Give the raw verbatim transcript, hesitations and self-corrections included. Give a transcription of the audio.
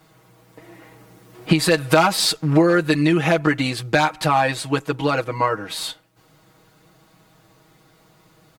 He said, thus were the New Hebrides baptized with the blood of the martyrs.